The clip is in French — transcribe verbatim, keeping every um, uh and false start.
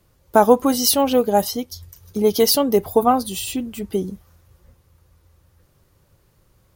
Par opposition géographique, il est question des provinces du sud du pays.